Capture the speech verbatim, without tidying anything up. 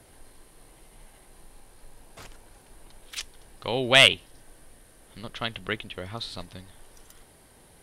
Go away. I'm not trying to break into your house or something.